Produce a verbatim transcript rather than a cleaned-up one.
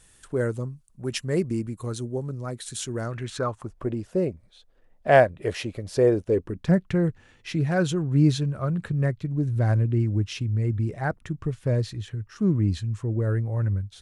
wear them, which may be because a woman likes to surround herself with pretty things. And if she can say that they protect her, she has a reason unconnected with vanity which she may be apt to profess is her true reason for wearing ornaments.